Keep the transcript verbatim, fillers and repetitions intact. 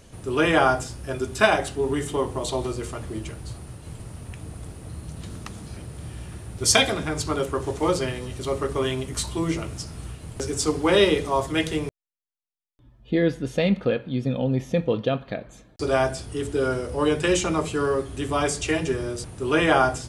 the layout and the text will reflow across all the different regions. The second enhancement that we're proposing is what we're calling exclusions. It's a way of making... Here's the same clip using only simple jump cuts. So that if the orientation of your device changes, the layout